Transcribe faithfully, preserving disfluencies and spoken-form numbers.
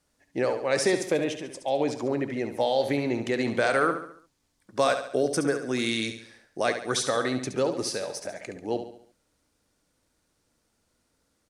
You know, when I say it's finished, it's always going to be evolving and getting better. But ultimately, like, we're starting to build the sales tech, and we'll